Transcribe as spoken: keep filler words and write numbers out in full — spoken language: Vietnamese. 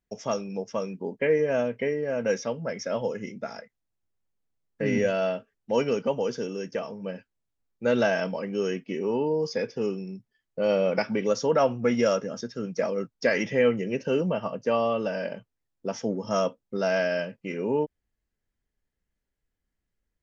một phần một phần của cái cái đời sống mạng xã hội hiện tại. Thì ừ. uh, mỗi người có mỗi sự lựa chọn mà, nên là mọi người kiểu sẽ thường uh, đặc biệt là số đông bây giờ thì họ sẽ thường chạy chạy theo những cái thứ mà họ cho là là phù hợp, là kiểu